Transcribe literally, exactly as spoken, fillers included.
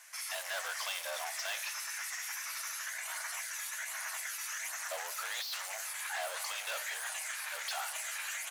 And never cleaned, I don't think. Double grease and we'll have it cleaned up here. No time.